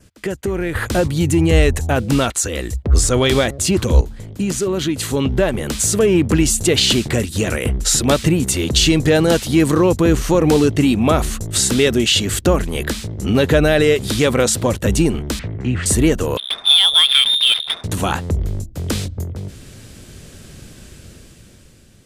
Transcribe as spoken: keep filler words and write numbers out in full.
которых объединяет одна цель – завоевать титул и заложить фундамент своей блестящей карьеры. Смотрите чемпионат Европы Формулы три МАФ в следующий вторник на канале Евроспорт один и в среду два.